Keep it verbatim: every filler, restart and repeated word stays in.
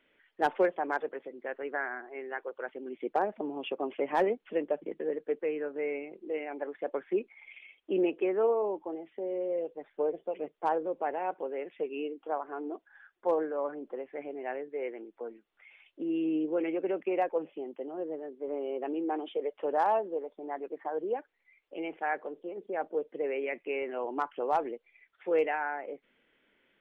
la fuerza más representativa en la corporación municipal. Somos ocho concejales, frente a siete del P P y dos de, de Andalucía por sí. Y me quedo con ese refuerzo, respaldo para poder seguir trabajando por los intereses generales de, de mi pueblo. Y bueno, yo creo que era consciente, ¿no? Desde, desde la misma noche electoral, del escenario que se abría, en esa conciencia pues preveía que lo más probable fuera